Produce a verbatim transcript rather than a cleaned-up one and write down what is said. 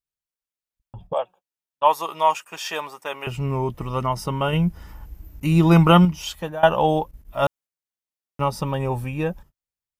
Nós, nós crescemos até mesmo no outro da nossa mãe e lembramos-nos, se calhar, ou a nossa mãe ouvia,